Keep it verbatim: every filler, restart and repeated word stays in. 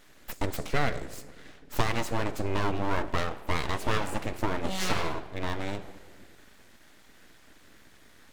social justice. So I just wanted to know more about that. That's what I was looking for in the show, you know what I mean?